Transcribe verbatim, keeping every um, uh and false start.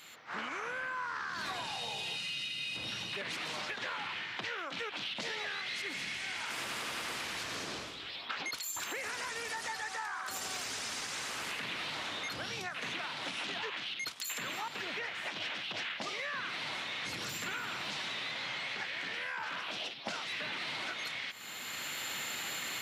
There you are. Let me have a shot. You're watching this.